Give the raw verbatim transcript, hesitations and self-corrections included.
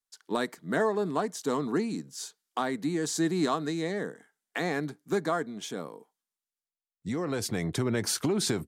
like Marilyn Lightstone Reads, Idea City on the Air, and The Garden Show. You're listening to an exclusive